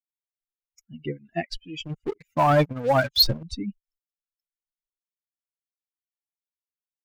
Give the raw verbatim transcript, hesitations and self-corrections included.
and given an x position of forty-five and a y of seventy.